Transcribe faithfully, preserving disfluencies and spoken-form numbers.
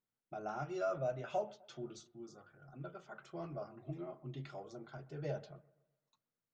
Malaria war die Haupttodesursache, andere Faktoren waren Hunger und die Grausamkeit der Wärter.